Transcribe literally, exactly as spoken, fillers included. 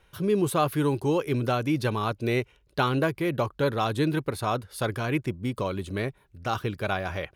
زخمی مسافروں کو امدادی جماعت نے ٹانڈہ کے ڈاکٹر راجندر پرساد سرکاری طبی کالج میں داخل کرایا ہے۔